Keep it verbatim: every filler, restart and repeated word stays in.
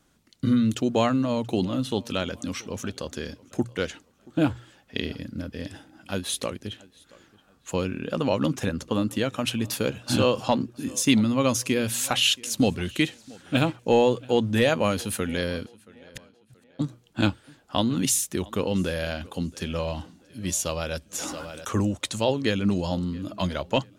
Mm, to barn og kone solgte leiligheten i Oslo og flyttet til Portør, ja. i, nede i Aust-Agder. For, ja, det var vel omtrent på den tida, kanskje litt før. Så han, Simen var ganske fersk småbruker, ja. og, og det var jo selvfølgelig... Ja. Han visste jo ikke om det kom til å vise seg å være et klokt valg, eller noe han angret på.